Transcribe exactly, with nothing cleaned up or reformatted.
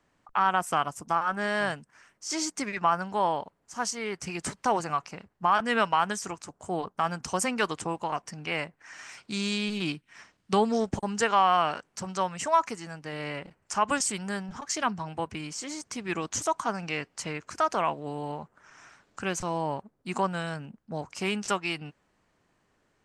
알았어, 알았어. 어, 나는 씨씨티비 많은 거 사실 되게 좋다고 생각해. 많으면 많을수록 좋고 나는 더 생겨도 좋을 것 같은 게 이 너무 범죄가 점점 흉악해지는데 잡을 수 있는 확실한 방법이 씨씨티비로 추적하는 게 제일 크다더라고. 그래서 이거는 뭐 개인적인